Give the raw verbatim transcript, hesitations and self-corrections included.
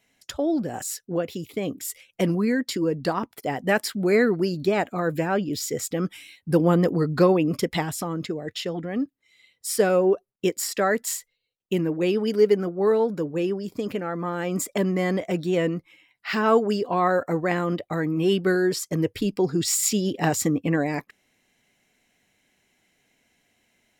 told us what he thinks, and we're to adopt that. That's where we get our value system, the one that we're going to pass on to our children. So it starts in the way we live in the world, the way we think in our minds, and then again, how we are around our neighbors and the people who see us and interact.